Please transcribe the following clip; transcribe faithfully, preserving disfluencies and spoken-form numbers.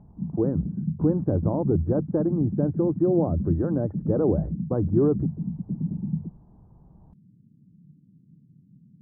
Quince. Quince has all the jet-setting essentials you'll want for your next getaway, like European...